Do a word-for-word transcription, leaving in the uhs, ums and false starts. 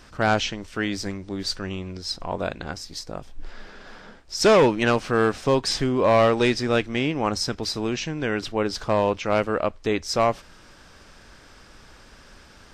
crashing, freezing, blue screens, all that nasty stuff. So, you know, for folks who are lazy like me and want a simple solution, there is what is called driver update software.